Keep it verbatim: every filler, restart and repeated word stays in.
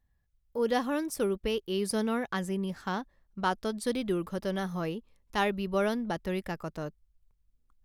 উদাহৰণস্বৰূপে এইজনৰ আজি নিশা বাটত যদি দুৰ্ঘটনা হয় তাৰ বিৱৰণ বাতৰি কাকতত